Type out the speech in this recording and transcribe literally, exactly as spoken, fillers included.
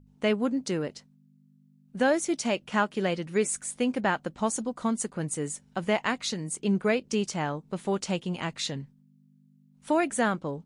they wouldn't do it. Those who take calculated risks think about the possible consequences of their actions in great detail before taking action. For example,